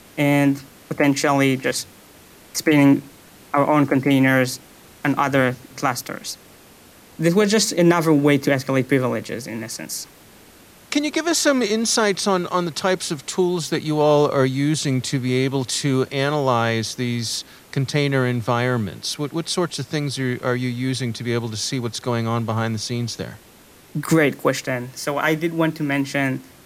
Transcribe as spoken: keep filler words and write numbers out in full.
and potentially just spinning our own containers and other clusters. This was just another way to escalate privileges, in essence. Can you give us some insights on, on the types of tools that you all are using to be able to analyze these container environments? What what sorts of things are, are you using to be able to see what's going on behind the scenes there? Great question. So I did want to mention